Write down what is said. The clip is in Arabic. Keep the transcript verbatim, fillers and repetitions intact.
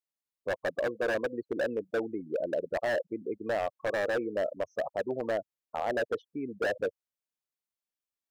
وقد أصدر مجلس الأمن الدولي الأربعاء بالإجماع قرارين نص أحدهما على تشكيل بعثة